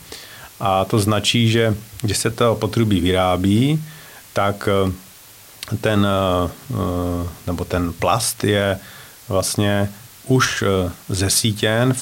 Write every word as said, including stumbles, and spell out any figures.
A to značí, že když se to potrubí vyrábí, tak ten, nebo ten plast je vlastně už zesítěn v